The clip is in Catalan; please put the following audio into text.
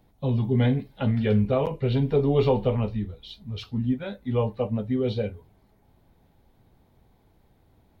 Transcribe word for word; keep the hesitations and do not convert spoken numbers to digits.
El document ambiental presenta dues alternatives: l'escollida i l'alternativa zero.